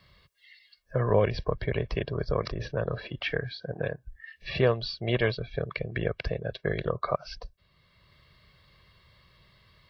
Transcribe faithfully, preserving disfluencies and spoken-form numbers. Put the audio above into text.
a road is populated with all these nano features, and then films, meters of film can be obtained at very low cost.